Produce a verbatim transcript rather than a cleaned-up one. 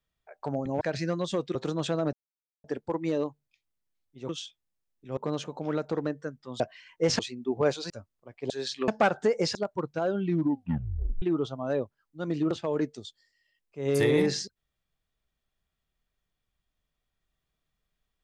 como no va a quedar sino nosotros, otros no se van a meter por miedo, y yo y lo conozco como la tormenta, entonces eso se indujo a eso, para que lo... aparte, esa es la portada de un libro, libros, Amadeo, uno de mis libros favoritos, que ¿sí? es